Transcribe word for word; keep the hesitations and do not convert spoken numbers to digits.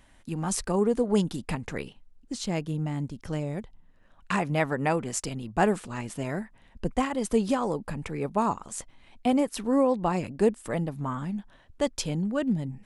"You must go to the Winkie Country," the Shaggy Man declared. "I've never noticed any butterflies there, but that is the Yellow Country of Oz, and it's ruled by a good friend of mine, the Tin Woodman."